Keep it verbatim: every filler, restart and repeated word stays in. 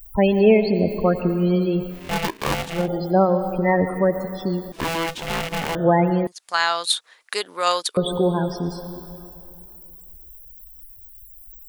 Pioneers in the core community, what is low cannot afford to keep wagons, plows, good roads, or schoolhouses.